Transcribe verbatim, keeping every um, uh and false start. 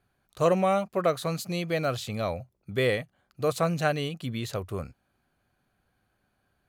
धर्मा प्र'डाक्शन्सनि बेनार सिङाव बे द'सान्झनि गिबि सावथुन।